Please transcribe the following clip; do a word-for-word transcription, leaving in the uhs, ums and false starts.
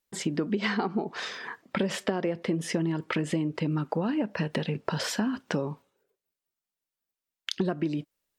Sì, dobbiamo prestare attenzione al presente, ma guai a perdere il passato. L'abilità